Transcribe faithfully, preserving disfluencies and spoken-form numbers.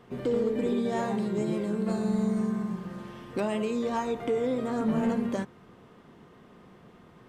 பிரியாணி வேணுமா காலியாயிட்டு நான் மனம் தான்